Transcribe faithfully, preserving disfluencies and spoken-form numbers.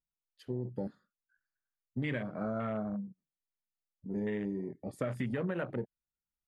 Chuta. Mira, ah, de- o sea, si yo me la preparo.